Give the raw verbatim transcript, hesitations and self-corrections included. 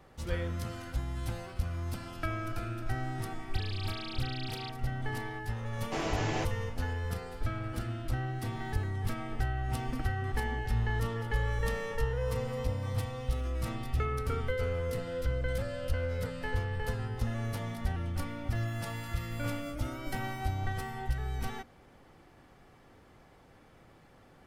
Flame.